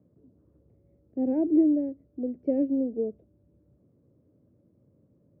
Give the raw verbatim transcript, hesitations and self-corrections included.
кораблино мультяжный год